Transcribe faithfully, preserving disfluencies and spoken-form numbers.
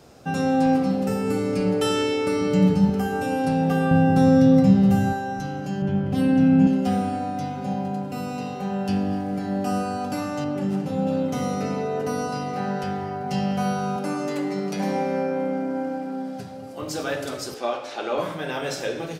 Und so weiter und so fort. Hallo, mein Name ist Helmut.